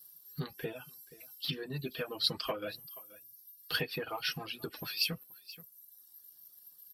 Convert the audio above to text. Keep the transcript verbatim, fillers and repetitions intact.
Mon père, qui venait de perdre son travail, préféra changer de profession.